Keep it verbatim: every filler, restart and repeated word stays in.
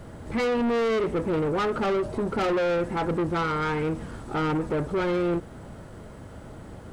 painted, if they're painted one color, two colors, have a design, um, if they're plain.